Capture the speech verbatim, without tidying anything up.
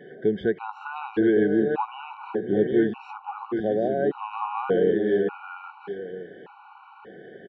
comme chaque la poésie, le travail, et, et,